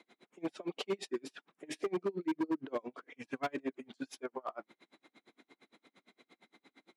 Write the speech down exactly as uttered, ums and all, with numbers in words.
In some cases, a single legal dog is divided into several acts.